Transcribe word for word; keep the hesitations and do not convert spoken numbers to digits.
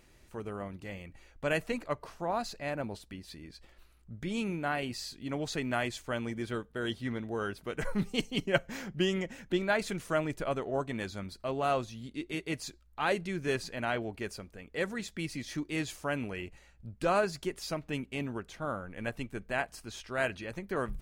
for their own gain. But I think across animal species, being nice, you know, we'll say nice, friendly, these are very human words, but you know, being being nice and friendly to other organisms allows, it, it's, I do this and I will get something. Every species who is friendly does get something in return, and I think that that's the strategy. I think there are